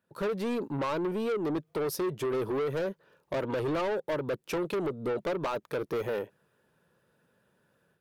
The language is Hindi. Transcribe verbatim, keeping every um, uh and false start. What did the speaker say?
मुखर्जी मानवीय निमित्तों से जुड़े हुए हैं और महिलाओं और बच्चों के मुद्दों पर बात करते हैं।